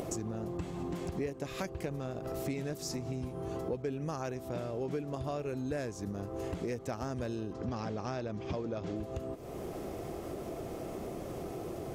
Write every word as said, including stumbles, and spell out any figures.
ليتحكم في نفسه وبالمعرفة وبالمهارة اللازمة ليتعامل مع العالم حوله